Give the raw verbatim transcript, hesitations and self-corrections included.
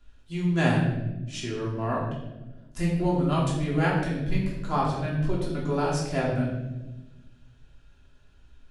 "You men," she remarked, "think woman ought to be wrapped in pink cotton and put in a glass cabinet."